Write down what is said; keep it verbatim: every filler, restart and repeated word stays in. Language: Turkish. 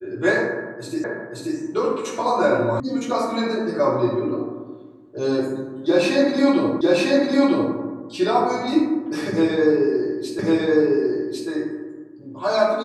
Ve işte, işte dört buçuk falan derdim var. Bir buçuk asgari ücrete tekabül ediyordu. Ee, yaşayabiliyordu, yaşayabiliyordu. Kira ödeyip, e, işte, e, işte hayatını